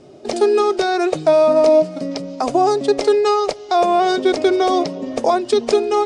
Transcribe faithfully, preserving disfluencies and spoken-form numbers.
To know that I love you. I want you to know, I want you to know, want you to know.